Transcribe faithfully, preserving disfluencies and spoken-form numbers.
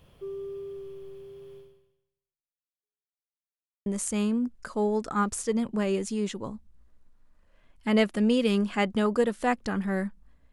in the same cold, obstinate way as usual. And if the meeting had no good effect on her,